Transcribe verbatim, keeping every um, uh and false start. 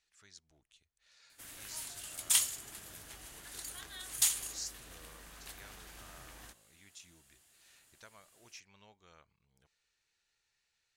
в Фейсбуке. Есть материалы на Ютьюбе. И там очень много